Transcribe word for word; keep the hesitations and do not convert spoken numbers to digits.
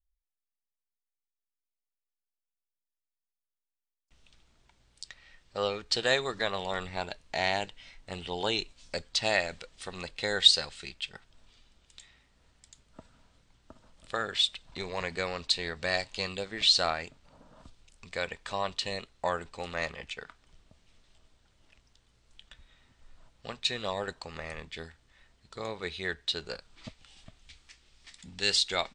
Hello, today we're going to learn how to add and delete a tab from the carousel feature. First, you want to go into your back end of your site and go to Content Article Manager. Once you're in Article Manager, go over here to the this drop